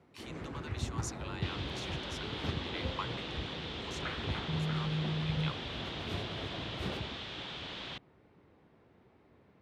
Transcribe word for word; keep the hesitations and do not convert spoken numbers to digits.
ഹിന്ദുമത വിശ്വാസികളായ വിശിഷ്ട സംഘടനയിലെ പണ്ഡിതരെ മുസ്ലിങ്ങളെ ഉസ്താദ് എന്ന് വിളിക്കാം.